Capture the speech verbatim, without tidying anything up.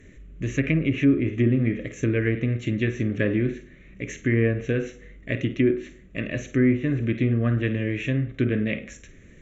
The second issue is dealing with accelerating changes in values, experiences, attitudes, and aspirations between one generation to the next.